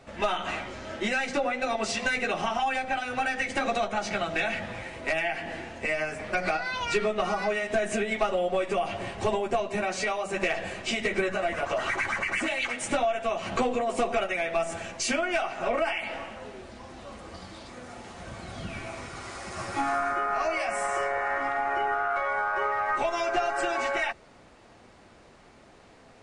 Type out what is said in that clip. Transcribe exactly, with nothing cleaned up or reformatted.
まあいない人もいるのかもしれないけど、母親から生まれてきたことは確かなんで、えーえー、なんか自分の母親に対する今の思いとはこの歌を照らし合わせて聴いてくれたらいいなと、全員に伝わると心の底から願います。チュンよ、オーライ。Oh yes。 この歌を通じて